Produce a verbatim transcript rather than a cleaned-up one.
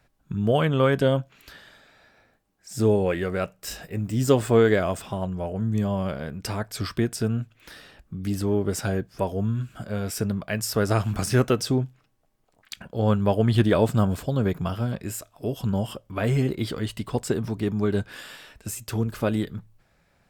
Moin Leute. So, ihr werdet in dieser Folge erfahren, warum wir einen Tag zu spät sind. Wieso, weshalb, warum. Äh, es sind ein, zwei Sachen passiert dazu. Und warum ich hier die Aufnahme vorneweg mache, ist auch noch, weil ich euch die kurze Info geben wollte, dass die Tonqualität ein